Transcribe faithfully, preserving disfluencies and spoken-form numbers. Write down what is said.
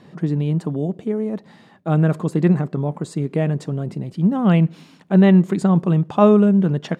It was in the interwar period. And then, of course, they didn't have democracy again until nineteen eighty-nine. And then, for example, in Poland and the Czech